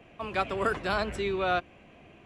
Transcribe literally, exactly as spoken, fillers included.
Got the work done to uh